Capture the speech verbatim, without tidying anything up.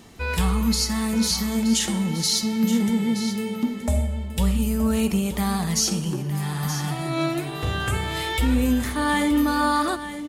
高山深处时，微微的大西南，云海漫